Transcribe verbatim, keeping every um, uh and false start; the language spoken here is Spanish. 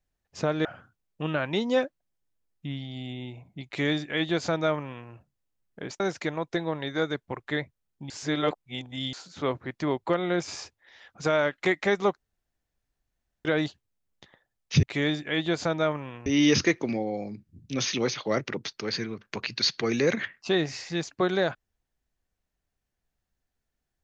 Sale una niña y, y que es- ellos andan, es que no tengo ni idea de por qué, ni sé lo- ni, ni su objetivo. ¿Cuál es? O sea, ¿qué, qué es lo que hay ahí? Sí, Que es- ellos andan, y es que como, no sé si lo vais a jugar, pero pues te voy a hacer un poquito spoiler. sí, sí, spoilea.